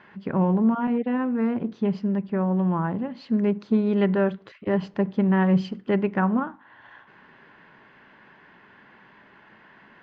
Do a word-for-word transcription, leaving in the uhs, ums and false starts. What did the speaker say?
iki oğlum ayrı ve iki yaşındaki oğlum ayrı. Şimdi iki ile dört yaştakiler eşitledik ama